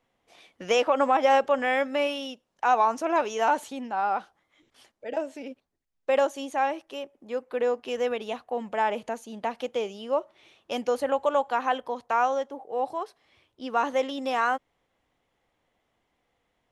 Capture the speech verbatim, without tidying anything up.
Dejo nomás ya de ponerme y avanzo la vida sin nada. Pero sí. Pero sí, ¿sabes qué? Yo creo que deberías comprar estas cintas que te digo. Entonces lo colocas al costado de tus ojos y vas delineando.